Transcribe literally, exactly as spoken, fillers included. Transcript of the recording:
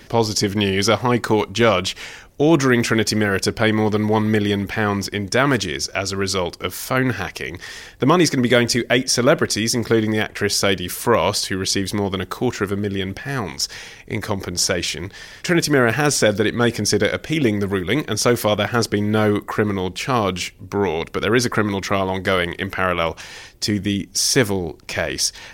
Positive news, a High Court judge ordering Trinity Mirror to pay more than one million pounds in damages as a result of phone hacking. The money's going to be going to eight celebrities, including the actress Sadie Frost, who receives more than a quarter of a million pounds in compensation. Trinity Mirror has said that it may consider appealing the ruling, and so far there has been no criminal charge brought, but there is a criminal trial ongoing in parallel to the civil case.